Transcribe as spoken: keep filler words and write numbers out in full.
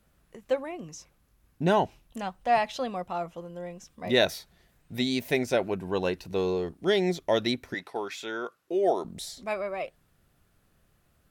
The rings. No. No, they're actually more powerful than the rings, right? Yes. The things that would relate to the rings are the precursor orbs. Right, right, right.